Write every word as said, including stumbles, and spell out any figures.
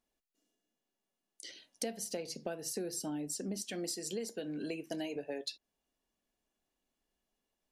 Devastated by the suicides, Mister and Missus Lisbon leave the neighborhood.